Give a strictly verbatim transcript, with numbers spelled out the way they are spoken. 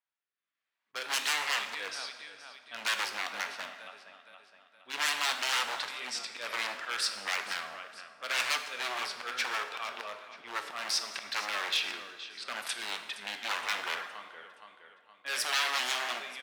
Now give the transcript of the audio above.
But we do have this, and that is not nothing. We might not be able to feast together in person right now, but I hope that in this virtual potluck you will find something to nourish you, some food to meet your hunger. As Mama Young